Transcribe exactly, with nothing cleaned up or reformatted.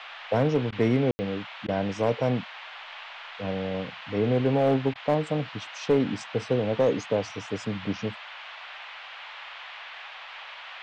Bence bu beyin ölümü. Yani zaten yani beyin ölümü olduktan sonra hiçbir şey istese de ne kadar isterse istesin düşünsün.